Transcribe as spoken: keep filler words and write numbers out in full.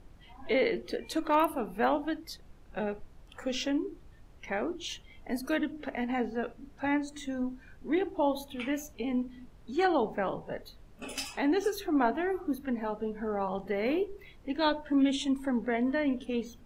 It t- took off a velvet uh, cushion couch and is going to and has uh, plans to reupholster this in yellow velvet. And this is her mother, who's been helping her all day. They got permission from Brenda in case